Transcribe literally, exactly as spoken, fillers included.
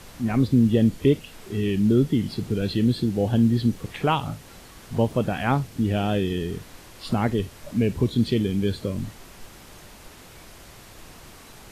nærmest en Jan Bæk øh, meddelelse på deres hjemmeside, hvor han ligesom forklarer, hvorfor der er de her øh, snakke med potentielle investorer.